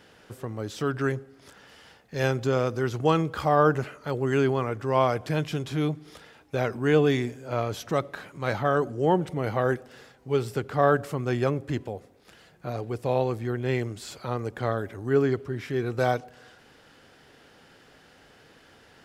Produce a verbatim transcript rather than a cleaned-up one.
from my surgery. And uh, there's one card I really want to draw attention to that really uh, struck my heart, warmed my heart, was the card from the young people uh, with all of your names on the card. I really appreciated that.